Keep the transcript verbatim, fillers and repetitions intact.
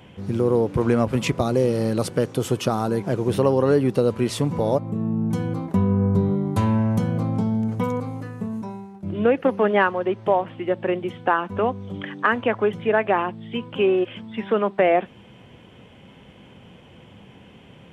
Il loro problema principale è l'aspetto sociale. Ecco, questo lavoro li aiuta ad aprirsi un po'. Noi proponiamo dei posti di apprendistato anche a questi ragazzi che si sono persi